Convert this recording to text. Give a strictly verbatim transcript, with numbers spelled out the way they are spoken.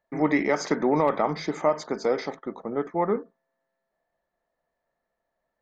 wo die erste Donaudampfschifffahrtsgesellschaft gegründet wurde?